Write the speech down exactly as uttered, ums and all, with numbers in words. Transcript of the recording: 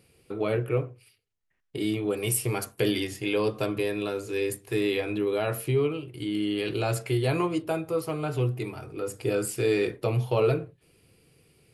Maguire, creo. Y buenísimas pelis. Y luego también las de este Andrew Garfield. Y las que ya no vi tanto son las últimas, las que hace Tom Holland.